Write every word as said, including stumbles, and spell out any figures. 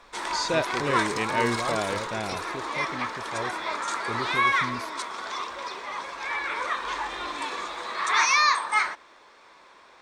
Set blue in oh five now.